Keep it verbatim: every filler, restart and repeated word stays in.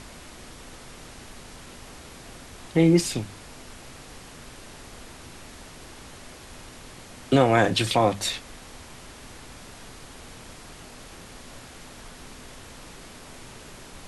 Que isso? Não, é, de fato.